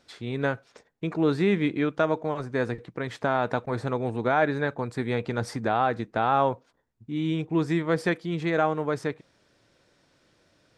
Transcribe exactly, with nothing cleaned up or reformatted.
China. Inclusive, eu tava com umas ideias aqui pra gente estar tá, tá conhecendo alguns lugares, né? Quando você vier aqui na cidade e tal. E inclusive vai ser aqui em geral, não vai ser aqui